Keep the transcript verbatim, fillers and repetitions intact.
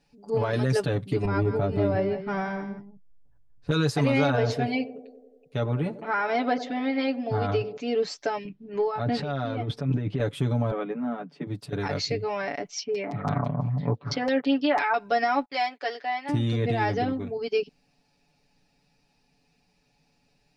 गो violence मतलब type की दिमाग मूवी है घूमने काफी। वाली, हाँ। चल ऐसे अरे मजा मैंने आया बचपन फिर। में एक, क्या बोल रही है? हाँ मैंने बचपन में ना एक मूवी हाँ। देखी थी, रुस्तम। वो आपने अच्छा, देखी है? रुस्तम देखी, अक्षय कुमार वाली ना, अच्छी पिक्चर है अक्षय काफी। कुमार अच्छी है। हाँ ओके। चलो ठीक है, आप बनाओ प्लान कल का, है ना, ठीक तो है फिर ठीक आ है जाओ बिल्कुल। मूवी देख।